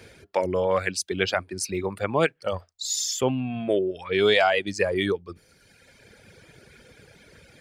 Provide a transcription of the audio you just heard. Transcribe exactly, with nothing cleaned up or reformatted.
fotball og helst spiller Champions League om fem år, ja. Så må jo jeg, hvis jeg gjør jobben